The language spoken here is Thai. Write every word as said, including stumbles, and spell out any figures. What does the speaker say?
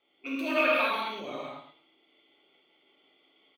มึงโทษเราเป็นความกูเหรอ